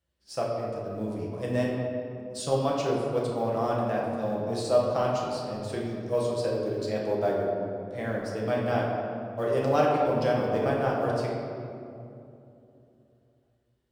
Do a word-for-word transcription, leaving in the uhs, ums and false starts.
sucked into the movie. And then so much of what's going on in that film is subconscious. And so you also said a good example about your parents. They might not, or and a lot of people in general, they might not articulate